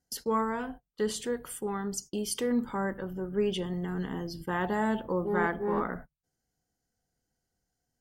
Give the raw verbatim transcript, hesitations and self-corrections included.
Kiswara district forms eastern part of the region known as Vadad or Vadgwar.